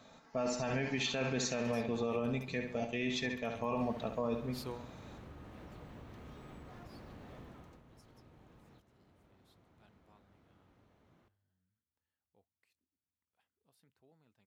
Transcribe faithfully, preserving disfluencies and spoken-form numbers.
و از همه بیشتر به سرمایه‌گذارانی که بقیه شرکت‌ها را متقاعد می‌کنند. symptom helt enkelt.